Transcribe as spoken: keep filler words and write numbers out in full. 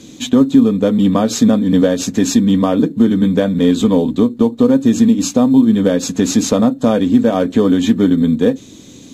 dört yılında Mimar Sinan Üniversitesi Mimarlık Bölümünden mezun oldu. Doktora tezini İstanbul Üniversitesi Sanat Tarihi ve Arkeoloji Bölümünde,